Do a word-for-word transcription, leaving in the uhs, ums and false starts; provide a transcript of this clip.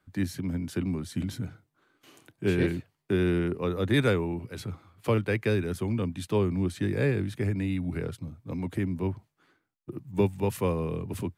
Det er simpelthen selvmodsigelse. Øh, øh, og, og det er der jo, altså, folk, der ikke gad i deres ungdom, de står jo nu og siger, ja, ja, vi skal have en E U her og sådan noget. Nå, okay, men hvor, hvor, hvorfor, hvorfor